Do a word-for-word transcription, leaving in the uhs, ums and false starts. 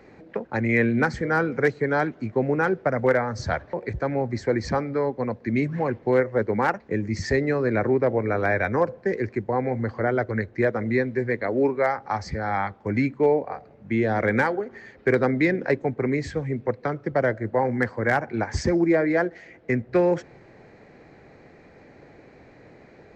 a nivel nacional, regional y comunal para poder avanzar. Estamos visualizando con optimismo el poder retomar el diseño de la ruta por la ladera norte, el que podamos mejorar la conectividad también desde Caburga hacia Colico, vía Renahue, pero también hay compromisos importantes para que podamos mejorar la seguridad vial en todos